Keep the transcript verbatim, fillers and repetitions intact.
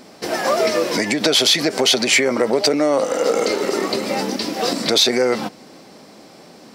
Меѓутоа со сите последици имам работено до сега